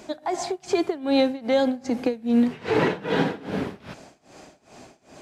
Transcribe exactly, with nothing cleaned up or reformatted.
asphyxiée tellement il y avait d'air dans cette cabine.